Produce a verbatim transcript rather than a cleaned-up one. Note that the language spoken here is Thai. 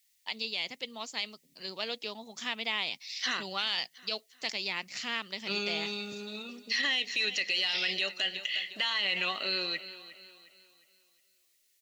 อันใหญ่ๆถ้าเป็นมอไซค์หรือว่ารถยนต์ก็คงข้ามไม่ได้อะค่ะหนูว่ายกจักรยานข้ามเลยค่ะอืพี่แต่มใช่ฟิลจักรยานมันยกกันได้เลยเนาะเออ